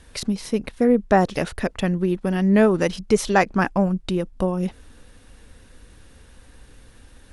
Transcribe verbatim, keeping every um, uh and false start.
Makes me think very badly of Captain Reed when I know that he disliked my own dear boy.